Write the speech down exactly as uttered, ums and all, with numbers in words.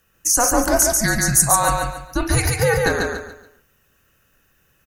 Several guest appearances on The Pink Panther.